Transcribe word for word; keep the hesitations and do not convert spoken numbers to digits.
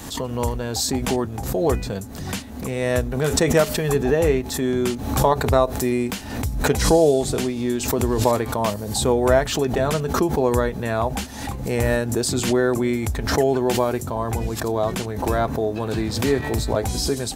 also known as C. Gordon Fullerton. And I'm going to take the opportunity today to talk about the controls that we use for the robotic arm. And so we're actually down in the cupola right now, and this is where we control the robotic arm when we go out and we grapple one of these vehicles like the Cygnus